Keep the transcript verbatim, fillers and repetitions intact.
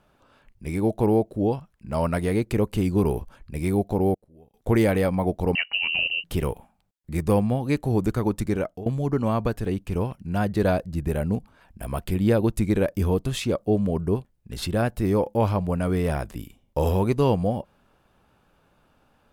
nĩ gĩgũkorwo kuo na ona gĩa gĩkĩro kĩa igũrũ nĩ gĩgũkorwo kuo kũrĩ arĩa magũkorwo kĩro. Gĩthomo gĩkũhũthĩka gũtigĩrĩra o mũndũ nĩ wambatĩra ikĩro na njĩra njithĩranu na makĩria gũtigĩrĩra ihoto cia o mũndũ nĩ ciratĩo o hamwe na wĩyathi. Oho gĩthomo